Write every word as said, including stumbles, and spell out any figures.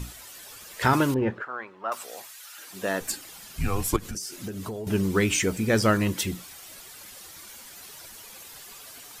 commonly occurring level that, you know, it's like this, the golden ratio. If you guys aren't into